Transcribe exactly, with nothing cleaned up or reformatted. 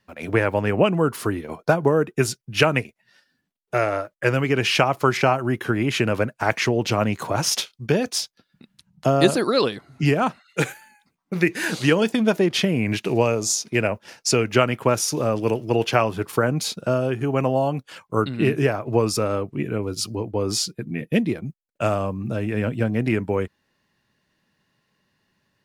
We have only one word for you. That word is Johnny. Uh, and then we get a shot-for-shot recreation of an actual Johnny Quest bit. Uh, is it really? Yeah. the The only thing that they changed was, you know, so Johnny Quest's uh, little little childhood friend uh, who went along, or mm-hmm. it, yeah, was uh, you know was was Indian, um, a young, young Indian boy.